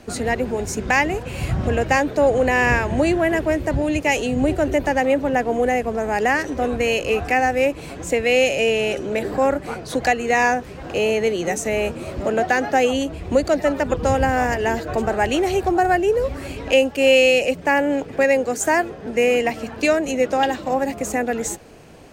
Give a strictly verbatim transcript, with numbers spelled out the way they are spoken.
Funcionarios municipales, por lo tanto una muy buena cuenta pública y muy contenta también por la comuna de Combarbalá, donde eh, cada vez se ve eh, mejor su calidad eh, de vida. Se, por lo tanto ahí muy contenta por todas las, las combarbalinas y combarbalinos en que están, pueden gozar de la gestión y de todas las obras que se han realizado.